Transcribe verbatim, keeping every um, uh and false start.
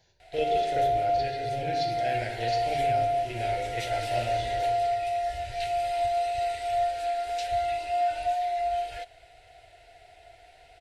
Tots els personatges es donen cita en aquest combinat final de canta la cançó.